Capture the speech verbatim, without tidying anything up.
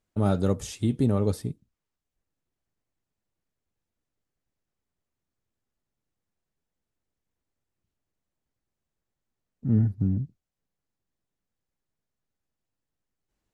llama dropshipping o algo así. Ujú.